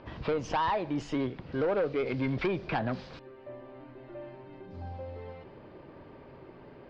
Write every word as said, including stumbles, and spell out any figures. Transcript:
Pensai, dissi loro che impiccano.